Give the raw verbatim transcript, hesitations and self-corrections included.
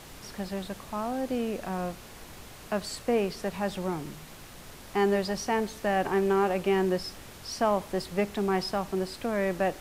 Because there's a quality of, of space that has room. And there's a sense that I'm not, again, this self, this victimized self in the story, but